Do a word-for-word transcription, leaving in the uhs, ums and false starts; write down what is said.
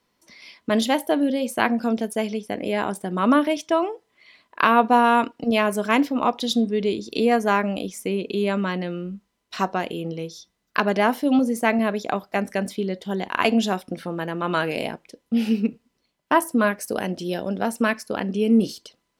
Meine Schwester, würde ich sagen, kommt tatsächlich dann eher aus der Mama-Richtung. Aber ja, so rein vom Optischen würde ich eher sagen, ich sehe eher meinem Papa ähnlich. Aber dafür muss ich sagen, habe ich auch ganz, ganz viele tolle Eigenschaften von meiner Mama geerbt. Was magst du an dir und was magst du an dir nicht?